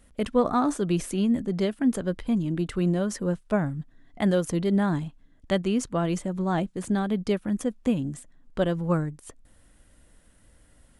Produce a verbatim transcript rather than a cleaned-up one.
It will also be seen that the difference of opinion between those who affirm and those who deny that these bodies have life is not a difference of things, but of words.